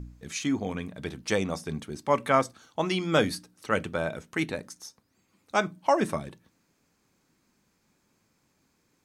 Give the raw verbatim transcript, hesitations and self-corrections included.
of shoehorning a bit of Jane Austen into his podcast on the most threadbare of pretexts. I'm horrified.